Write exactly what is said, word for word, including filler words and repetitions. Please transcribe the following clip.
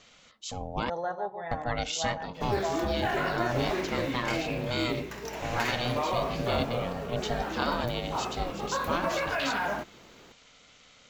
So what? The level ground. The British sent a huge army of ten thousand men right into the, into the colonies to, to squash this.